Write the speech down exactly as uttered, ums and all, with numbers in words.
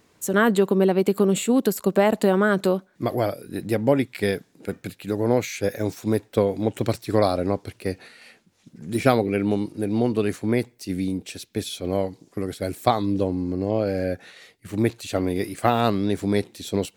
personaggio come l'avete conosciuto, scoperto e amato? Ma guarda, Diabolik, per, per chi lo conosce, è un fumetto molto particolare, no? Perché diciamo che nel, nel mondo dei fumetti vince spesso, no? Quello che sia il fandom, no? E i fumetti, diciamo, i fan, i fumetti sono